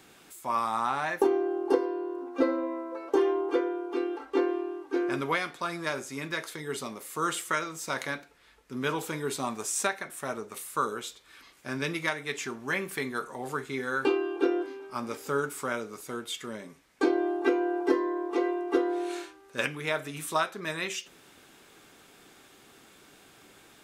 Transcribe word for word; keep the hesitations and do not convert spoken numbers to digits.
five. And the way I'm playing that is the index finger's on the first fret of the second, the middle finger's on the second fret of the first, and then you got to get your ring finger over here on the third fret of the third string. Then we have the E flat diminished,